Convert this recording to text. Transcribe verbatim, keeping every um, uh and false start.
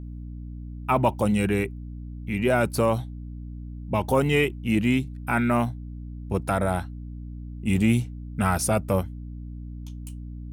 agbakọnyere iri atọ gbakọnye iri anọ pụtara iri na asatọ.